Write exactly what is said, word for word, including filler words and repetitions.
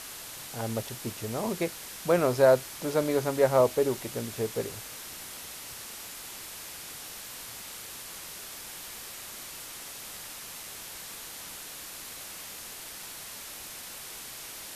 a Machu Picchu, ¿no? Ok. Bueno, o sea, tus amigos han viajado a Perú, ¿qué te han dicho de Perú?